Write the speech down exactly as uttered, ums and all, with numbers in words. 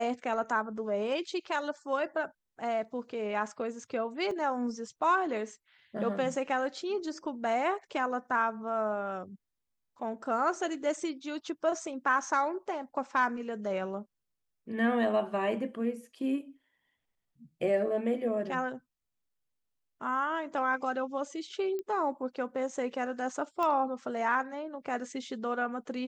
que ela estava doente e que ela foi para. É, porque as coisas que eu vi, né, uns spoilers, eu Aham. pensei que ela tinha descoberto que ela estava com câncer e decidiu, tipo assim, passar um tempo com a família dela. Não, ela vai depois que ela Que melhora. ela... Ah, então agora eu vou assistir, então, porque eu pensei que era dessa forma. Eu falei, ah, nem não quero assistir dorama triste.